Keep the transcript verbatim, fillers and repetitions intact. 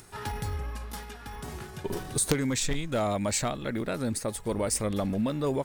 ستړي مشي د مشال لډیورا د مستاسو کوربای سره لمومند